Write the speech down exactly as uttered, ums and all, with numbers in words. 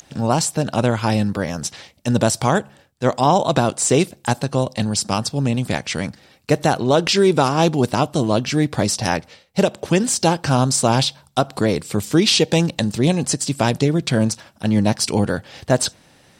less than other high-end brands. And the best part? They're all about safe, ethical, and responsible manufacturing. Get that luxury vibe without the luxury price tag. Hit up quince.com slash upgrade for free shipping and three sixty-five day returns on your next order. That's